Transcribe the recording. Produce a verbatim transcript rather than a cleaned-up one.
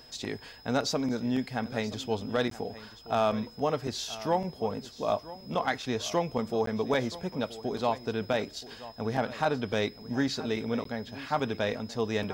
you, and that's something that the new campaign just wasn't ready for. Um, one of his strong points, well, not actually a strong point for him, but where he's picking up support is after the debates, and we haven't had a debate recently, and we're not going to have a debate until the end of